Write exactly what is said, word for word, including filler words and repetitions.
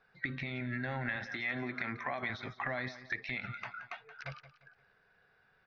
became known as the Anglican Province of Christ the King.